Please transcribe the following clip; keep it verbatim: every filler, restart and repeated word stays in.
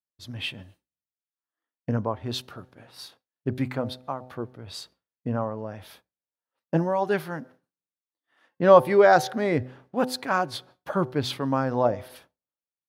His mission and about His purpose. It becomes our purpose in our life. And we're all different. You know, if you ask me, what's God's purpose for my life?